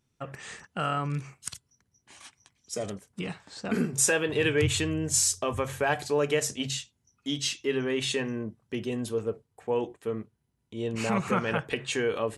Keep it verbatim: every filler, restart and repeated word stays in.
Um, Seventh. Yeah, seven. Seven iterations of a fractal, I guess. Each each iteration begins with a quote from Ian Malcolm and a picture of